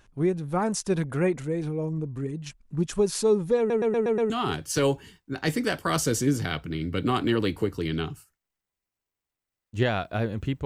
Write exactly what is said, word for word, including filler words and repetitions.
We advanced at a great rate along the bridge, which was so very... Not. So I think that process is happening, but not nearly quickly enough. Yeah, I, and people